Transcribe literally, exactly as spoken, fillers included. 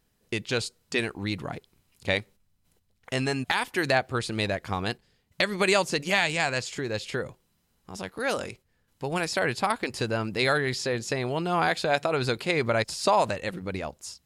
it just didn't read right, okay? And then after that person made that comment, everybody else said, yeah, yeah, that's true, that's true. I was like, really? But when I started talking to them, they already started saying, well, no, actually, I thought it was okay, but I saw that everybody else